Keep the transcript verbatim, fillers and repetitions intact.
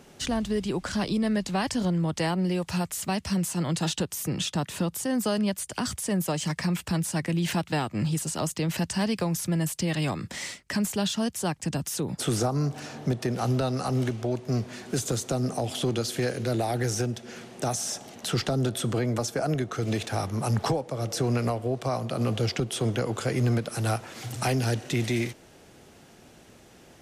Deutschland will die Ukraine mit weiteren modernen Leopard zwei Panzern unterstützen. Statt vierzehn sollen jetzt achtzehn solcher Kampfpanzer geliefert werden, hieß es aus dem Verteidigungsministerium. Kanzler Scholz sagte dazu: Zusammen mit den anderen Angeboten ist das dann auch so, dass wir in der Lage sind, das zustande zu bringen, was wir angekündigt haben, an Kooperation in Europa und an Unterstützung der Ukraine mit einer Einheit, die die